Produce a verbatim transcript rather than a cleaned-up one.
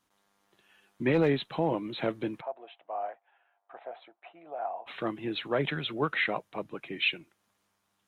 Mele's poems have been published by Professor P. Lal from his Writers' Workshop publication.